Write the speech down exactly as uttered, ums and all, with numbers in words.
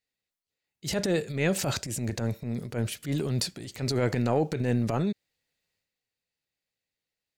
Ich hatte mehrfach diesen Gedanken beim Spiel und ich kann sogar genau benennen, wann.